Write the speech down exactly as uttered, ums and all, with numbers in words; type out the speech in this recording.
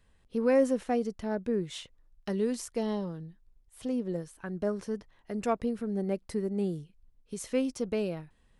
He wears a faded tarbouche, a loose gown, sleeveless, unbelted, and dropping from the neck to the knee. His feet are bare.